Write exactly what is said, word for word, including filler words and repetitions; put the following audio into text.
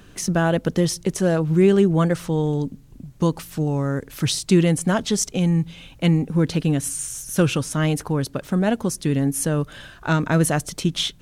about it, but there's it's a really wonderful book for for students, not just in in who are taking a social science course, but for medical students. So um, I was asked to teach